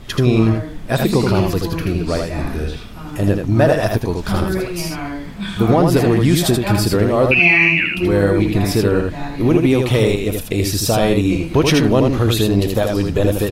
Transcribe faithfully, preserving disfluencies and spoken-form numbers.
between ethical conflicts between the right and the good, and meta-ethical conflicts. The ones that we're used to considering are the where we consider, would it be okay if a society butchered one person if that would benefit